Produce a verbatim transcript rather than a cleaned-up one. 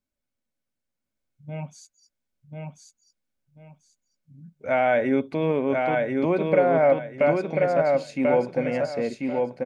Nossa, nossa, nossa. Ah, eu tô, eu tô Ah, eu doido tô, eu pra, tô pra doido começar a pra, assistir pra logo também a começar a série. assistir logo